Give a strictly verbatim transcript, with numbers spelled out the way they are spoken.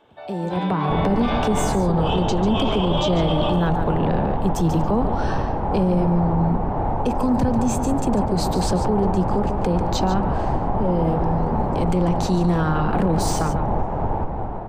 e i re barbari, che sono leggermente più leggeri in alcol etilico ehm, e contraddistinti da questo sapore di corteccia ehm, e della china rossa.